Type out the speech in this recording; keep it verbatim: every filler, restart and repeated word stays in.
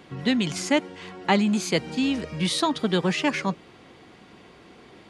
deux mille sept à l'initiative du Centre de recherche en